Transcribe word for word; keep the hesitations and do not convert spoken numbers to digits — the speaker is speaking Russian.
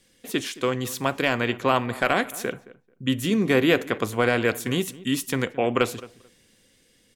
что, несмотря на рекламный характер, бидинго редко позволяли оценить истинный образ.